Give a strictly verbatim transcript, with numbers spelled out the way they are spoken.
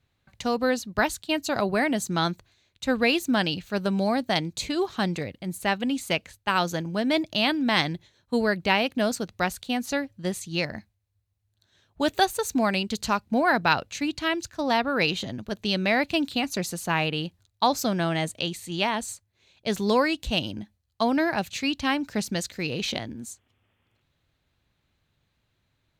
October's Breast Cancer Awareness Month to raise money for the more than two hundred seventy-six thousand women and men who were diagnosed with breast cancer this year. With us this morning to talk more about Tree Time's collaboration with the American Cancer Society, also known as A C S, is Lori Kane, owner of Tree Time Christmas Creations.